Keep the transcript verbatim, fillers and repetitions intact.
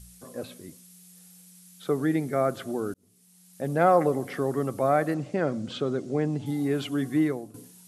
S V. So reading God's Word. And now, little children, abide in Him, so that when He is revealed,